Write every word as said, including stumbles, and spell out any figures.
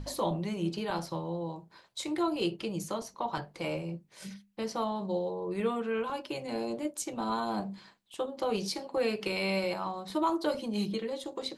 수 없는 일이라서 충격이 있긴 있었을 것 같아. 그래서 뭐 위로를 하기는 했지만 좀 더 이 친구에게 어, 소망적인 얘기를 해주고 싶